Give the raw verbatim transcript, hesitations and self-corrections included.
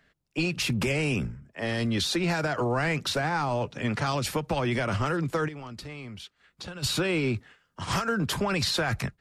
each game. And you see how that ranks out in college football. You got one hundred thirty-one teams. Tennessee, one hundred twenty-second.